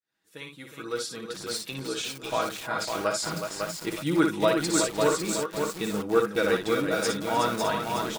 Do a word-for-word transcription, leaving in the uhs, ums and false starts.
Thank you for listening to this English podcast lesson. If you would like to support me in the work that I do as an online English